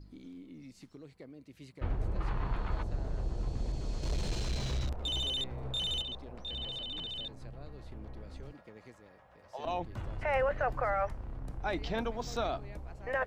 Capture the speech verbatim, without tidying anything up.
y psicológicamente y físicamente estar en casa puede discutir un tema de salud, estar encerrado y sin motivación y que dejes de, de hacer. Hello? Hey, what's up, Carl? Hey, Kendall, what's up? Not